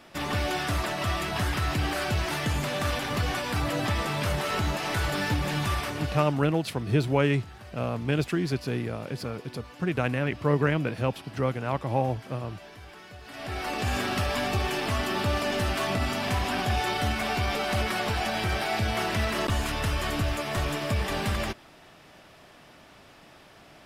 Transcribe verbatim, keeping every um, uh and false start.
Tom Reynolds from His Way uh, Ministries. It's a uh, it's a it's a pretty dynamic program that helps with drug and alcohol. Um,